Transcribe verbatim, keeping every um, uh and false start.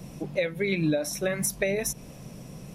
every Luslin space